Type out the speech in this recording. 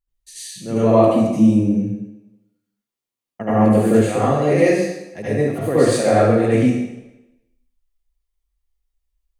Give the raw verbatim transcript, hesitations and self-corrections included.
Milwaukee team around the first round, I guess. And then, of course, uh, when the Heat